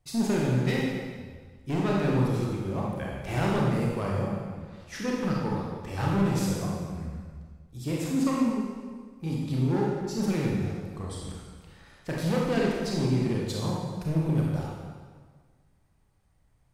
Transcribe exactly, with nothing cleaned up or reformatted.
신설했는데 일반대학원 소속이고요. 네. 대학원 내과예요. 휴대폰 학과가 대학원에 있어요. 음. 이게 삼성이 입김으로 신설이 됩니다. 그렇습니다. 자, 기업대학의 특징 얘기드렸죠. 등록금이 없다.